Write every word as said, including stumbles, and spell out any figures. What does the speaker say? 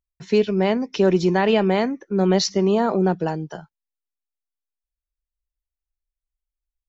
Afirmen que originàriament només tenia una planta.